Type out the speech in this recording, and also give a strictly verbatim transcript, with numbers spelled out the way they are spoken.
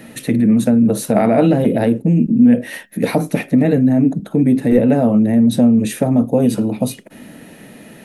مش تكذب مثلا، بس على الأقل هي... هيكون م- في- حاطط احتمال إنها ممكن تكون بيتهيأ لها، وإن هي مثلا مش فاهمة كويس اللي حصل.